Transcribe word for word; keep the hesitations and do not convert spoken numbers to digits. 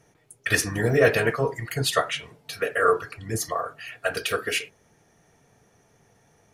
It is nearly identical in construction to the Arabic mizmar and the Turkish